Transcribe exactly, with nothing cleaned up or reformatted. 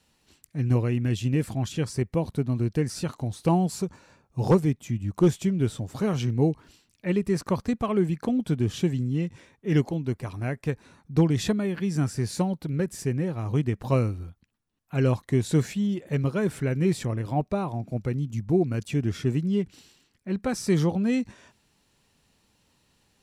Elle n'aurait imaginé franchir ses portes dans de telles circonstances. Revêtue du costume de son frère jumeau, elle est escortée par le vicomte de Chevigné et le comte de Carnac, dont les chamailleries incessantes mettent ses nerfs à rude épreuve. Alors que Sophie aimerait flâner sur les remparts en compagnie du beau Mathieu de Chevigné, elle passe ses journées